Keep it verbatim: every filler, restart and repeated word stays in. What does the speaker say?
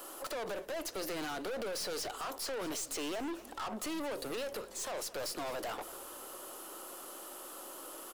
Oktobra pēcpusdienā dodos uz Atsones ciemu, apdzīvotu vietu Salaspils novadā.